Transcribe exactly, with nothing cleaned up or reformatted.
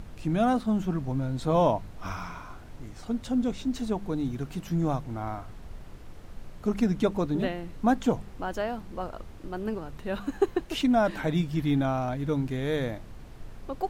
김연아 선수를 보면서 아, 이 선천적 신체 조건이 이렇게 중요하구나. 그렇게 느꼈거든요. 네. 맞죠? 맞아요. 마, 맞는 것 같아요. 키나 다리 길이나 이런 게 꼭